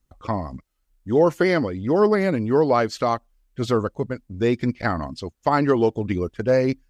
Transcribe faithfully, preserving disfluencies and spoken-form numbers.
com. Your family, your land, and your livestock deserve equipment they can count on. So find your local dealer today.